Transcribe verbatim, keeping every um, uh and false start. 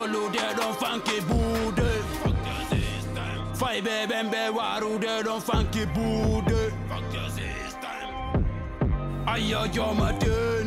Det de funky borde Five bembe waru det de funky borde Ayo yo ma